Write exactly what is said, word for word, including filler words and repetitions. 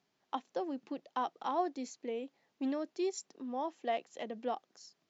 after we put up our display we noticed more flags at the blocks